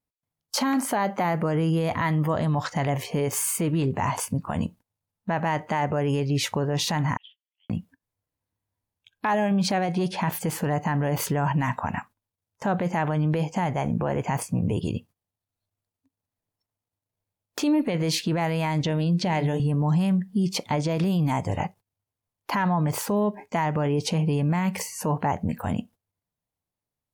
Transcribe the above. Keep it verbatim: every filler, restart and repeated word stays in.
چند ساعت درباره انواع مختلف سبیل بحث می‌کنیم و بعد درباره ریش گذاشتن حرف می‌زنیم. قرار می‌شود یک هفته صورتم را اصلاح نکنم تا بتوانیم بهتر در این باره تصمیم بگیریم. تیم پزشکی برای انجام این جراحی مهم هیچ عجله‌ای ندارد. تمام صبح درباره چهره مکس صحبت می‌کنیم.